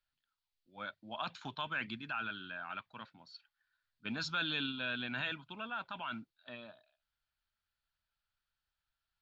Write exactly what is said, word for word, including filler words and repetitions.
و- واضفوا طابع جديد على ال- على الكره في مصر. بالنسبه لل- لنهائي البطوله، لا طبعا. آه،